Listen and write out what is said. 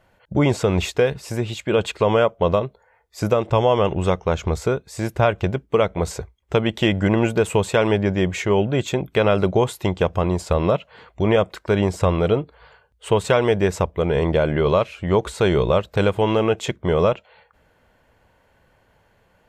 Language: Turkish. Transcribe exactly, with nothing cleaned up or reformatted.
Bu insanın işte size hiçbir açıklama yapmadan sizden tamamen uzaklaşması, sizi terk edip bırakması. Tabii ki günümüzde sosyal medya diye bir şey olduğu için genelde ghosting yapan insanlar, bunu yaptıkları insanların sosyal medya hesaplarını engelliyorlar, yok sayıyorlar, telefonlarına çıkmıyorlar.